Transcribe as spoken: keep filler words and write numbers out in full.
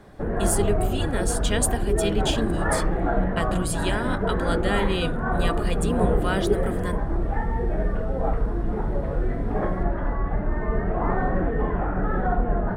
Из-за любви нас часто хотели чинить, а друзья обладали необходимым важным равнодушием.